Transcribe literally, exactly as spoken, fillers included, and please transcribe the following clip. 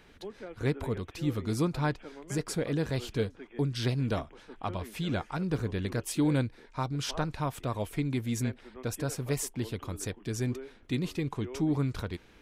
reproduktive Gesundheit, sexuelle Rechte und Gender. Aber viele andere Delegationen haben standhaft darauf hingewiesen, dass das westliche Konzepte sind, die nicht den Kulturen, Traditionen